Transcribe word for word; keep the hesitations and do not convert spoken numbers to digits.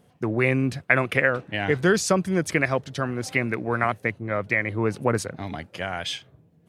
the wind. I don't care. Yeah. If there's something that's going to help determine this game that we're not thinking of, Danny, who is, what is it? Oh, my gosh.